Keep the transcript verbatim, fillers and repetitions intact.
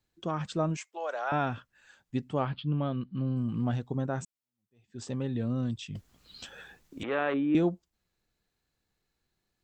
VituArt lá no explorar, VituArt numa num numa recomendação, um perfil semelhante. E aí eu